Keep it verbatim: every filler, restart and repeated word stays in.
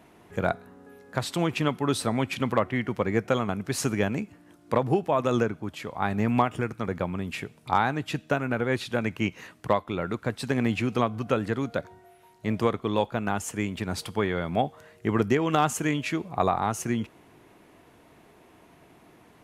ఇక్కడ కష్టం వచ్చినప్పుడు, శ్రమ వచ్చినప్పుడు అటు ఇటు పరిగెత్తాలని అనిపిస్తుంది, కానీ ప్రభు పాదాల దగ్గర కూర్చో. ఆయన ఏం మాట్లాడుతున్నాడో గమనించు. ఆయన చిత్తాన్ని నెరవేర్చడానికి ప్రాకులాడు. ఖచ్చితంగా నీ జీవితంలో అద్భుతాలు జరుగుతాయి. ఇంతవరకు లోకాన్ని ఆశ్రయించి నష్టపోయావేమో, ఇప్పుడు దేవుని ఆశ్రయించు. అలా ఆశ్రయించు.